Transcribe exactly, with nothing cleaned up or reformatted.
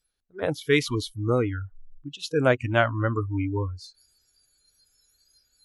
The man's face was familiar. We just then I could not remember who he was.